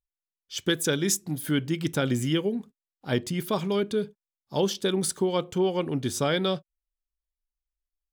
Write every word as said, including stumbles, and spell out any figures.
Spezialisten für Digitalisierung, I T-Fachleute, Ausstellungskuratoren und Designer,